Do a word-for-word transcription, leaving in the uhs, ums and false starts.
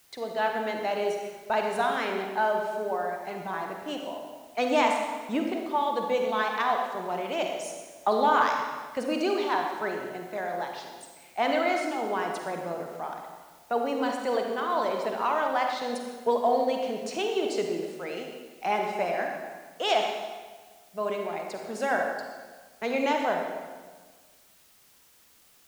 to a government that is by design of, for, and by the people. And yes, you can call the big lie out for what it is, a lie, because we do have free and fair elections, and there is no widespread voter fraud. But we must still acknowledge that our elections will only continue to be free and fair if voting rights are preserved. Now, you're never